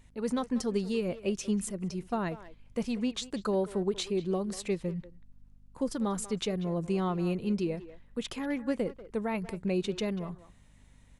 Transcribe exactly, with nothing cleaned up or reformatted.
It was not until the year eighteen seventy-five that he reached the goal for which he had long striven. Quartermaster General of the Army in India, which carried with it the rank of Major General.